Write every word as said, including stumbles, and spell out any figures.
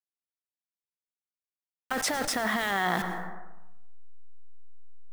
আচ্ছা আচ্ছা, হ্যাঁ।